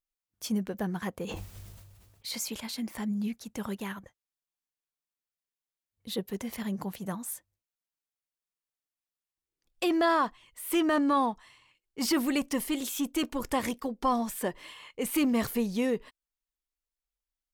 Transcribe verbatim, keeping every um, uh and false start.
Tu ne peux pas me rater. Je suis la jeune femme nue qui te regarde. Je peux te faire une confidence? Emma, c'est maman. Je voulais te féliciter pour ta récompense. C'est merveilleux.